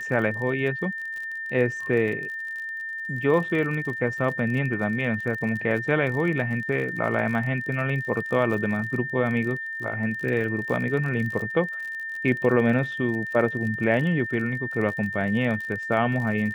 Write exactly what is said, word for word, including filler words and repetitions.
se alejó y eso, este, yo soy el único que ha estado pendiente también, o sea, como que él se alejó y la gente, la, la demás gente no le importó, a los demás grupos de amigos, la gente del grupo de amigos no le importó, y por lo menos su, para su cumpleaños yo fui el único que lo acompañé, o sea, estábamos ahí en